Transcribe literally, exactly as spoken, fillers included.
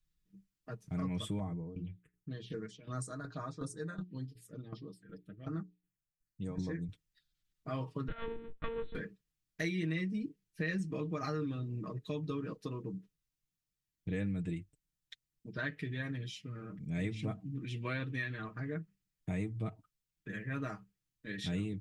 انا هتتقطع. موسوعة بقول لك. ماشي يا باشا، انا هسألك عشر أسئلة وانت تسألني عشر أسئلة، اتفقنا؟ يلا ماشي. بينا. أو خد أول أول سؤال. أي نادي فاز بأكبر عدد من ألقاب دوري أبطال أوروبا؟ ريال مدريد. متأكد يعني؟ مش عيب مش بقى. مش بايرن يعني أو حاجة؟ عيب بقى. يا جدع. ماشي. عيب.